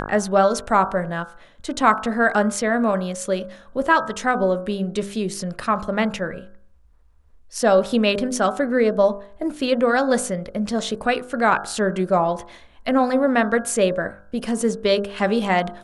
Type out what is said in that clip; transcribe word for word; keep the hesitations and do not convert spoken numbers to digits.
as well as proper enough, to talk to her unceremoniously without the trouble of being diffuse and complimentary. So he made himself agreeable, and Theodora listened until she quite forgot Sir Dugald, and only remembered Saber because his big, heavy head